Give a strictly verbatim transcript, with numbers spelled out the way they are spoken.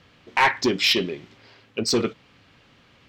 active shimming. And so the